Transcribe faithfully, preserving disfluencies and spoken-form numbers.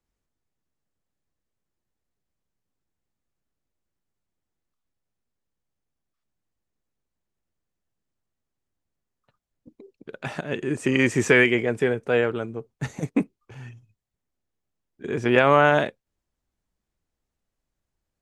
Ay, sí, sí sé de qué canción estáis hablando. Se llama